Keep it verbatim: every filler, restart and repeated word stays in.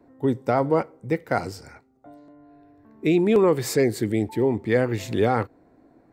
cuidava de casa. Em mil novecentos e vinte e um, Pierre Gilliard